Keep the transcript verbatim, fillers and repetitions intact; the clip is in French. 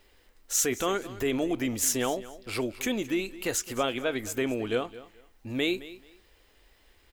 C'est un démo d'émission. J'ai aucune idée qu'est-ce qui va arriver avec ce démo-là, mais